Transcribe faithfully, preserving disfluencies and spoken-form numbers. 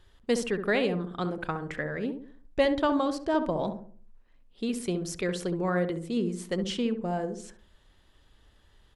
Mister Graham, on the contrary, bent almost double. He seemed scarcely more at his ease than she was.